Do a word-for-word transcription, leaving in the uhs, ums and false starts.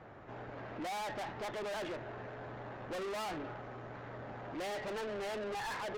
لا تحتقر الأجر، والله لا يتمنين أحد